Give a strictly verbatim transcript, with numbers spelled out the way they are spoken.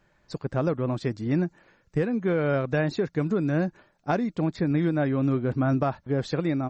所以他老多东西进，这人个但是根本呢，阿里中期能有那有那个蛮吧个实力呢。